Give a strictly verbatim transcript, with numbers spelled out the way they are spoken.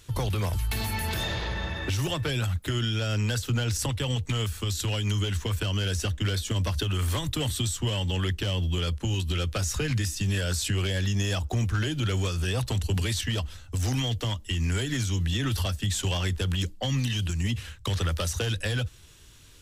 encore demain. Je vous rappelle que la nationale cent quarante-neuf sera une nouvelle fois fermée à la circulation à partir de vingt heures ce soir dans le cadre de la pose de la passerelle destinée à assurer un linéaire complet de la voie verte entre Bressuire, Voulementin et Neuilly-les-Aubiers. Le trafic sera rétabli en milieu de nuit. Quant à la passerelle, elle,